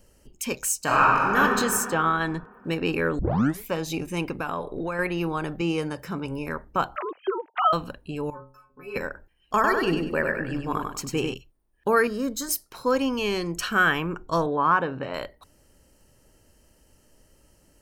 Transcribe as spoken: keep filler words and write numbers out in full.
tick stop, not just on maybe your life as you think about where do you want to be in the coming year, but of your career. Are you where you want to be? Or are you just putting in time, a lot of it,